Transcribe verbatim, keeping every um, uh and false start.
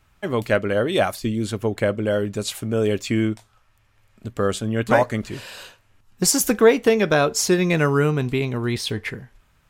vocabulary, you have to use a vocabulary that's familiar to the person you're talking right. to. This is the great thing about sitting in a room and being a researcher.